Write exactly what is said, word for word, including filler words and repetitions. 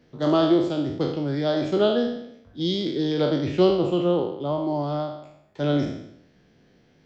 Los camayos se han dispuesto medidas adicionales y eh, la petición nosotros la vamos a canalizar.